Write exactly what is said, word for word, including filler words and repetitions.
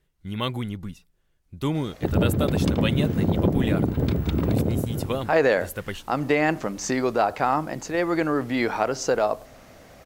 Не могу не быть. Думаю, это достаточно понятно и популярно. Hi there, I'm Dan from Seagull dot com, and today we're going to review how to set up